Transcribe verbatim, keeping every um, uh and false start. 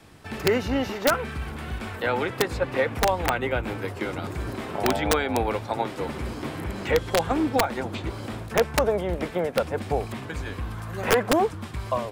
대신시장? 야, 우리 때 진짜 대포항 많이 갔는데, 기훈아. 어. 오징어회 먹으러 강원도. 대포 항구 아니야, 혹시? 대포 느낌, 느낌 있다, 대포. 그치? 대구? 아,